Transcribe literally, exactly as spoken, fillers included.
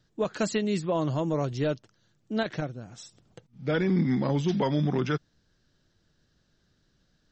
و کسی نیز به آنها مراجعت نکرده است. در این موضوع با ما مراجعه